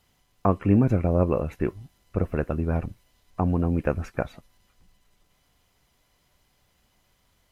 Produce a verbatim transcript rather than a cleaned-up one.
El clima és agradable a l'estiu, però fred a l'hivern, amb una humitat escassa.